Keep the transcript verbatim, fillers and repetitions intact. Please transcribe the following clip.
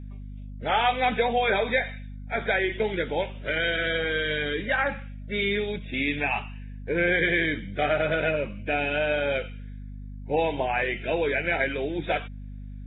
啱啱想開口啫，阿濟公就講：誒、呃，一兆錢啊，誒，唔得唔得，嗰個賣狗嘅人咧係老實。